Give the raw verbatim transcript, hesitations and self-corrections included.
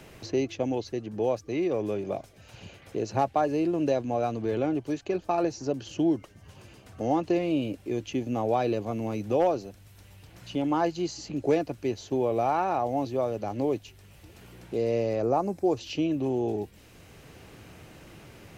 Você aí que chamou você de bosta aí, ô Loival. Esse rapaz aí não deve morar no Uberlândia, por isso que ele fala esses absurdos. Ontem eu tive na U A I levando uma idosa, tinha mais de cinquenta pessoas lá, às onze horas da noite. É, lá no postinho do,